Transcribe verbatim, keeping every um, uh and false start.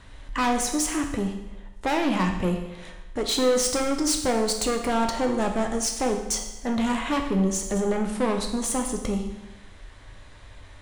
Alice was happy, very happy, but she was still disposed to regard her lover as fate and her happiness as an enforced necessity.